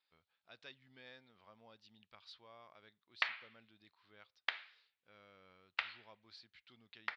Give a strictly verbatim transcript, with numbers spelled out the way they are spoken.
euh, à taille humaine, vraiment à dix mille par soir, avec aussi pas mal de découvertes. Euh, toujours à bosser plutôt nos qualités